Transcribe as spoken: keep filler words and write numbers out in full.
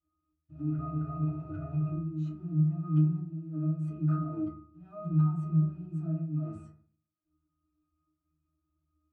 She would have never given me your secret. Now the possibilities are endless.